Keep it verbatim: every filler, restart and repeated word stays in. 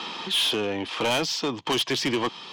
em França, depois de ter sido evacuado